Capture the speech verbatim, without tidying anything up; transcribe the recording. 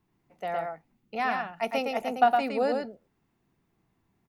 there. Yeah, yeah. I think I think, I think Buffy, Buffy would